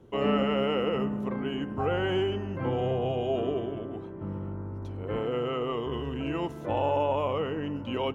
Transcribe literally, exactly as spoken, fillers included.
Every rainbow till you find your